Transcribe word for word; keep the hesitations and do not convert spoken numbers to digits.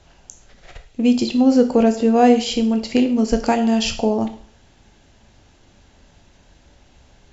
видеть музыку развивающий мультфильм музыкальная школа